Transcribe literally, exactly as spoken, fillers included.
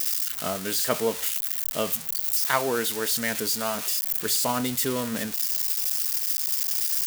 Um, there's a couple of, of hours where Samantha's not responding to him, and